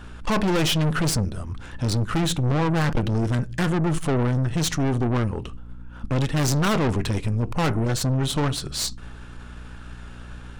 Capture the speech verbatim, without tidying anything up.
Population in Christendom has increased more rapidly than ever before in the history of the world, but it has not overtaken the progress in resources.